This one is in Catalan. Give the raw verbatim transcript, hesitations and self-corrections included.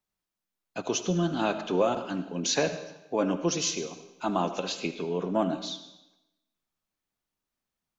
Acostumen a actuar en concert o en oposició amb altres fitohormones.